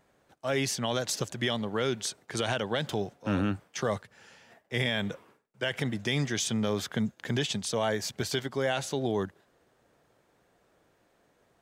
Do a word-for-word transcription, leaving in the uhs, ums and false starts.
ice and all that stuff to be on the roads because I had a rental uh, mm-hmm. truck, and that can be dangerous in those con- conditions. So I specifically asked the Lord,